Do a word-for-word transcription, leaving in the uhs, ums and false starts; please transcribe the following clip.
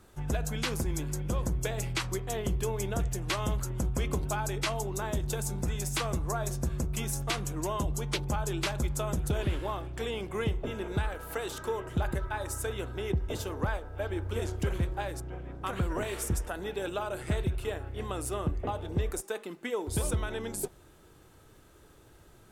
like we losing it. No, babe, we ain't doing nothing wrong. We can party all night just in the sunrise. Kiss on the run, we can party like we turn twenty-one. Clean green in the night, fresh coat like an ice. Say you need, it's your right, baby, please drink the ice. I'm a racist, I need a lot of headache care in my zone. All the niggas taking pills. This is my name in the